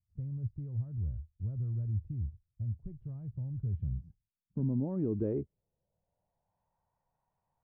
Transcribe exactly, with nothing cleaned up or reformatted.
stainless steel hardware, weather-ready teak, and quick-dry foam cushions. For Memorial Day,